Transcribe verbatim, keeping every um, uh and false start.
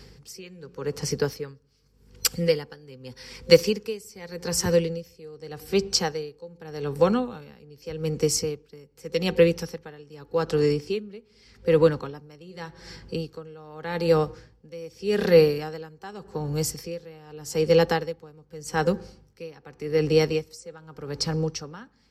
siendo por esta situación de la pandemia. Decir que se ha retrasado el inicio de la fecha de compra de los bonos. Inicialmente se, se tenía previsto hacer para el día cuatro de diciembre, pero bueno, con las medidas y con los horarios de cierre adelantados, con ese cierre a las seis de la tarde, pues hemos pensado que a partir del día diez se van a aprovechar mucho más